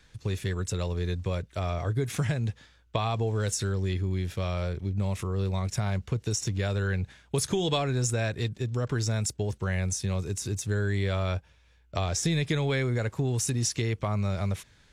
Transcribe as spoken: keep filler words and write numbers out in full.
play favorites at Elevated. But uh, our good friend Bob over at Surly, who we've uh, we've known for a really long time, put this together. And what's cool about it is that it, it represents both brands. You know, it's it's very uh, uh, scenic in a way. We've got a cool cityscape on the on the